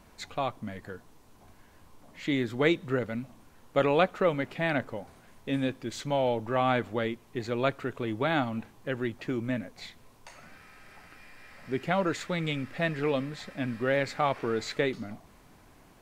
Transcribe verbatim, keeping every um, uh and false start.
clockmaker. She is weight-driven, but electromechanical, in that the small drive weight is electrically wound every two minutes. The counter-swinging pendulums and grasshopper escapement